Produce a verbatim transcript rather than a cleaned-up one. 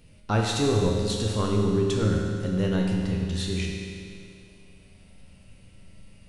I still hope that Stefani will return, and then I can take a decision.